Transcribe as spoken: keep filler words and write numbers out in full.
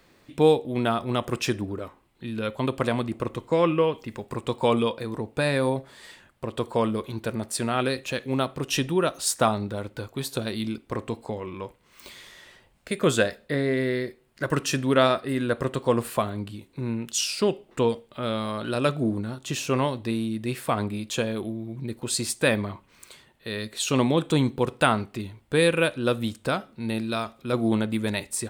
tipo una, una procedura. Il, quando parliamo di protocollo, tipo protocollo europeo, protocollo internazionale, c'è una procedura standard, questo è il protocollo. Che cos'è? È la procedura, il protocollo fanghi. Mm, sotto uh, la laguna ci sono dei, dei fanghi, c'è un ecosistema eh, che sono molto importanti per la vita nella laguna di Venezia.